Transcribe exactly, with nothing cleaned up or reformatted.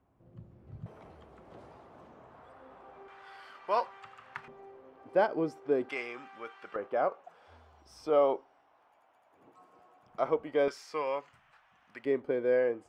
Well, that was the game with the breakout. So, I hope you guys saw the gameplay there and